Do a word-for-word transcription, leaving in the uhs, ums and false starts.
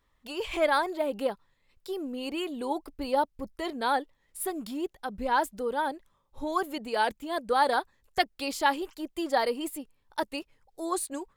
ਕੇ ਹੈਰਾਨ ਰਹਿ ਗਿਆ ਕੀ ਮੇਰੇ ਲੋਕਪ੍ਰਿਆ ਪੁੱਤਰ ਨਾਲ ਸੰਗੀਤ ਅਭਿਆਸ ਦੌਰਾਨ ਹੋਰ ਵਿਦਿਆਰਥੀਆਂ ਦੁਆਰਾ ਧੱਕੇਸ਼ਾਹੀ ਕੀਤੀ ਜਾ ਰਹੀ ਸੀ ਅਤੇ ਉਸ ਨੂੰ